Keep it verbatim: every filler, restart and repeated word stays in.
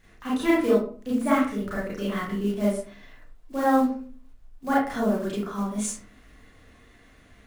I can't feel exactly perfectly happy because, well, what color would you call this?